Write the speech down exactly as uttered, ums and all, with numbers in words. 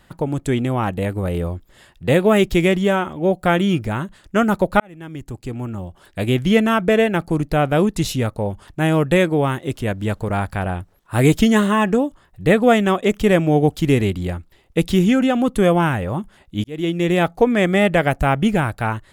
ko mutwe-ini wa ndegwa iyo. Ndegwa ikigeria gukaringa no nako kari na mituki muno, gagithie na mbere na kuruta thauti ciako, nayo ndegwa ikiambia kurakara. Hagikinya handu ndegwa ino ikiremwo gukiririria, ikihiuria mutwe wayo igeria-ini ria kumemenda gatambi gaka